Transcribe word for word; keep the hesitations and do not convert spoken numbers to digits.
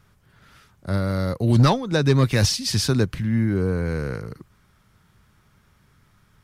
Euh, au nom de la démocratie, c'est ça le plus... Euh,